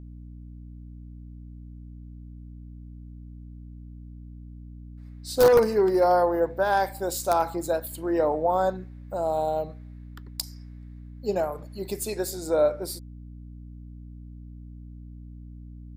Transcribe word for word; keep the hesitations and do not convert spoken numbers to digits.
So here we are, we are back. The stock is at three oh one. Um, you know, you can see this is a this is